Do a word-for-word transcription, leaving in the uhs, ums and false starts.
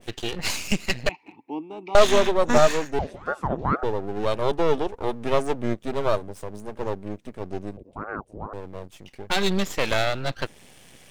Peki. Ondan daha bu arada daha böyle değişik olabilir. Yani o da olur. O biraz da büyüklüğüne var mesela. Biz ne kadar büyüklük o dediğin normal çünkü. Hani mesela ne kadar